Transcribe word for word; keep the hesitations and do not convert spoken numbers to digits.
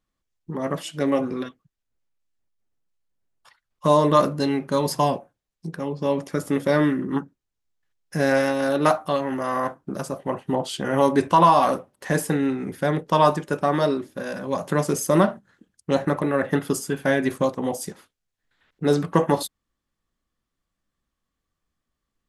ما اعرفش جمل. اه لا، ده الجو صعب. الجو صعب، تحس ان فاهم. آه لا، آه ما للاسف ما رحناش. يعني هو بيطلع، تحس ان فاهم الطلعه دي بتتعمل في وقت راس السنه، واحنا كنا رايحين في الصيف عادي في وقت مصيف. الناس بتروح مخصوص.